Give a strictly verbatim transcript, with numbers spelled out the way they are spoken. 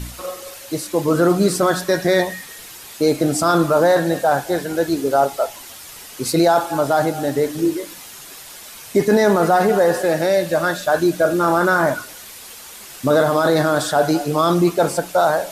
इसको बुजुर्गी समझते थे कि एक इंसान बग़ैर निकाह के ज़िंदगी गुजारता था। इसलिए आप मज़ाहिब में देख लीजिए, कितने मज़ाहिब ऐसे हैं जहाँ शादी करना मना है, मगर हमारे यहाँ शादी इमाम भी कर सकता है,